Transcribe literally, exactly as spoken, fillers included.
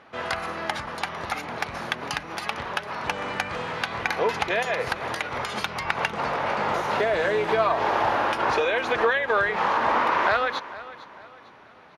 Okay. Okay, there you go. So there's the Granbury. Alex.